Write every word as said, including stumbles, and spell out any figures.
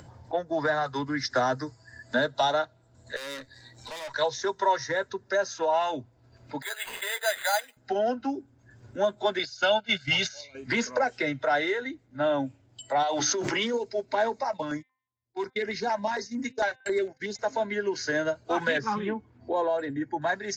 com o governador do estado, né, para é, colocar o seu projeto pessoal, porque ele chega já impondo uma condição de vice. Vice para quem? Para ele? Não. Para o sobrinho, ou para o pai, ou para a mãe. Porque ele jamais indicaria o vice da família Lucena, ou Messinho, ou Laurenir, por mais